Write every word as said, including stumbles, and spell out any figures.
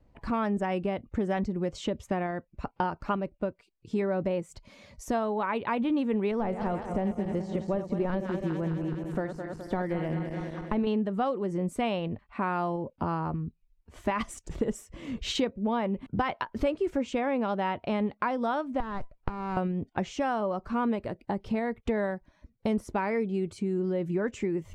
cons, I get presented with ships that are uh, comic book hero based. So I, I didn't even realize how extensive this ship was, to be honest with you, when we first started. And I mean, the vote was insane how um, fast this ship won. But thank you for sharing all that. And I love that um, a show, a comic, a, a character inspired you to live your truth